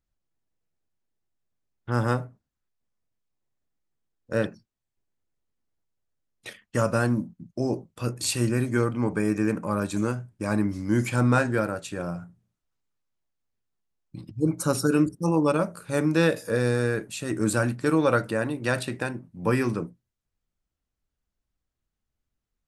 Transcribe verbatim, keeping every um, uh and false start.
Hı hı. Evet. Ya ben o pa- şeyleri gördüm, o B Y D'nin aracını. Yani mükemmel bir araç ya. Hem tasarımsal olarak hem de e, şey özellikleri olarak yani gerçekten bayıldım.